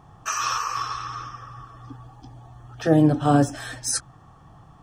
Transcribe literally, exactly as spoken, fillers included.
During the pause,